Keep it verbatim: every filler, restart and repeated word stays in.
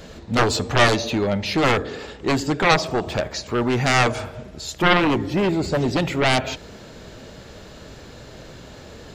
no surprise to you, I'm sure, is the gospel text, where we have the story of Jesus and his interaction